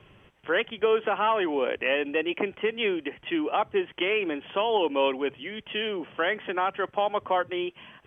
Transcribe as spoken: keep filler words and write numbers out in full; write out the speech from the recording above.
Frankie Goes to Hollywood, and then he continued to up his game in solo mode with U two, Frank Sinatra, Paul McCartney,